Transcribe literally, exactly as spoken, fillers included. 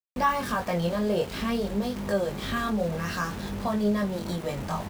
ได้ค่ะแต่นี้นันเลทให้ไม่เกินห้าโมงนะคะเพราะนี้นันมีอีเวนต์ต่อ